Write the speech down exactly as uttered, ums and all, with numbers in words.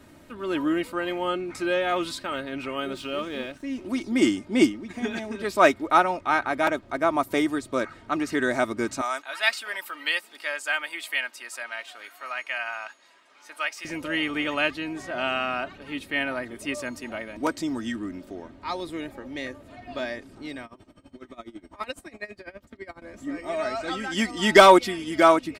I wasn't really rooting for anyone today. I was just kind of enjoying the show. Yeah. See, we, me, me, we came in. We just like I don't. I, I got a, I got my favorites, but I'm just here to have a good time. I was actually rooting for Myth because I'm a huge fan of T S M actually. For like uh, since like season three League of Legends, uh, a huge fan of like the T S M team back then. What team were you rooting for? I was rooting for Myth, but you know. What about you? Honestly, Ninja. To be honest. You, like, all right. Know, so you, you, you got what you you got what you